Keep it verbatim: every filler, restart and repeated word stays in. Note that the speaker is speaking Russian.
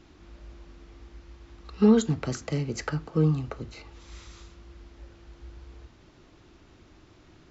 Можно поставить какой-нибудь